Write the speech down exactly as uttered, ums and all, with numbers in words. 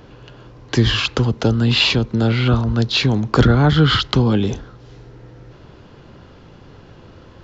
ты что-то насчет нажал на чем кражи что ли